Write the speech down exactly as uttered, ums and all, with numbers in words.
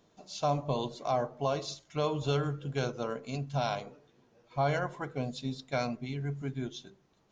Samples are placed closer together in time; higher frequencies can be reproduced.